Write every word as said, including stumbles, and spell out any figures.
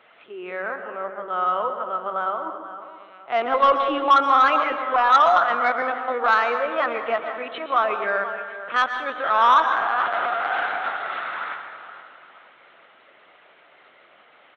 Here, hello, hello, hello, hello. And hello to you online as well. I'm Reverend Nicole Riley. I'm your guest preacher while your pastors are off.